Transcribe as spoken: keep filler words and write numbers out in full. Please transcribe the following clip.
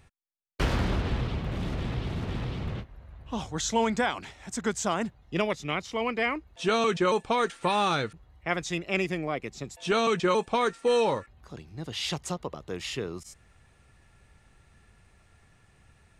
Oh, we're slowing down. That's a good sign. You know what's not slowing down? JoJo Part five. Haven't seen anything like it since JoJo Part four. God, he never shuts up about those shows.